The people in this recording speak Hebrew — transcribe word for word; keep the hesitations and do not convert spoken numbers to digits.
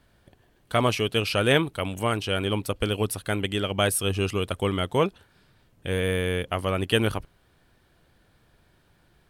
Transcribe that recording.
כמה שיותר שלם, כמובן שאני לא מצפה לראות שחקן בגיל ארבע עשרה שיש לו את הכל מהכל, אבל אני כן מחפש.